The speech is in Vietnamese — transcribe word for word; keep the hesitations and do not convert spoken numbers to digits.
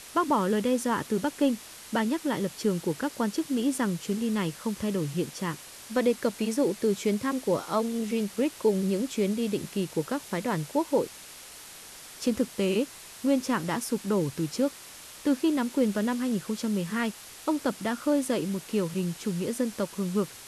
Bác bỏ lời đe dọa từ Bắc Kinh, bà nhắc lại lập trường của các quan chức Mỹ rằng chuyến đi này không thay đổi hiện trạng và đề cập ví dụ từ chuyến thăm của ông Gingrich cùng những chuyến đi định kỳ của các phái đoàn quốc hội. Trên thực tế, nguyên trạng đã sụp đổ từ trước. Từ khi nắm quyền vào năm hai nghìn không trăm mười hai, ông Tập đã khơi dậy một kiểu hình chủ nghĩa dân tộc hừng hực,